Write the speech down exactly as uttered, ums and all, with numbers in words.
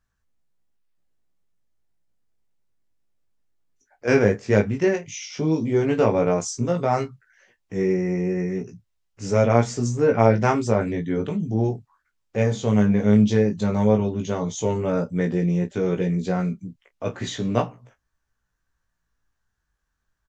Evet ya, bir de şu yönü de var aslında. Ben eee, zararsızlığı erdem zannediyordum. Bu en son hani önce canavar olacaksın, sonra medeniyeti öğreneceksin akışından.